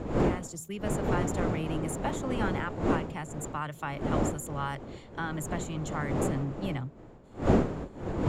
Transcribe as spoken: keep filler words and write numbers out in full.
Yes, just leave us a five-star rating, especially on Apple Podcasts and Spotify. It helps us a lot, um, especially in charts and, you know,